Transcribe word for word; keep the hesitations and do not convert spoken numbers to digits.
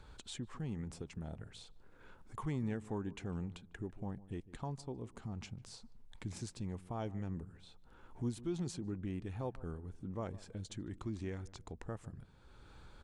supreme in such matters. The Queen therefore determined to appoint a Council of Conscience, consisting of five members, whose business it would be to help her with advice as to ecclesiastical preferment.